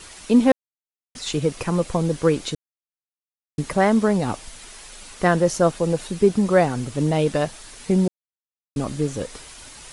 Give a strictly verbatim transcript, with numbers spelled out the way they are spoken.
In her she had come upon the breach and, clambering up, found herself on the forbidden ground of a neighbour whom she did not visit.